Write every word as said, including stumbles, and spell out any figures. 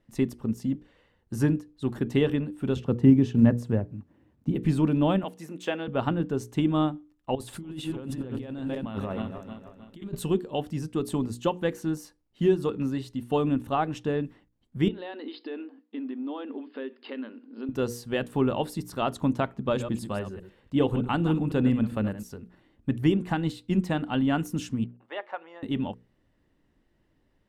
Prinzip sind so Kriterien für das strategische Netzwerken. Die Episode neun auf diesem Channel behandelt das Thema ausführlich, hören Sie da gerne mal rein. Gehen wir zurück auf die Situation des Jobwechsels. Hier sollten Sie sich die folgenden Fragen stellen. Wen lerne ich denn in dem neuen Umfeld kennen? Sind das wertvolle Aufsichtsratskontakte beispielsweise, die auch in anderen Unternehmen vernetzt sind? Mit wem kann ich intern Allianzen schmieden? Wer kann mir eben auch